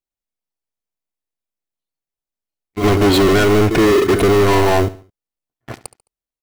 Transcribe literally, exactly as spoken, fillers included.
Bueno, pues yo realmente he tenido